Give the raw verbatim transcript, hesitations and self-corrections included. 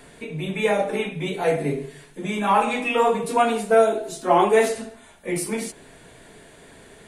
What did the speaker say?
B B R three, B I three. We నాలుగిట్లో which one is the strongest? It means